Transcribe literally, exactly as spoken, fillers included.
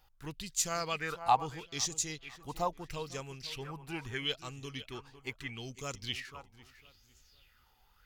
প্রতিচ্ছায়াবাদের আবহ এসেছে কোথাও কোথাও, যেমন সমুদ্রের ঢেউয়ে আন্দোলিত একটি নৌকার দৃশ্য।